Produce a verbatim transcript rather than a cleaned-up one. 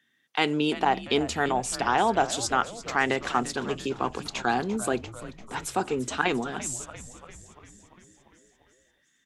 and meet that internal style that's just not trying to constantly keep up with trends, like that's fucking timeless.